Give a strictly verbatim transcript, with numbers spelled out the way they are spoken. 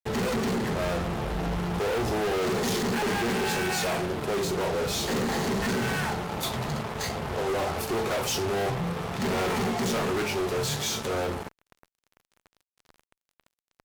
Um, but overall, completeness of the sound, I'm pleased about this. I'll uh, have to look out for some more um, sound original discs. Um,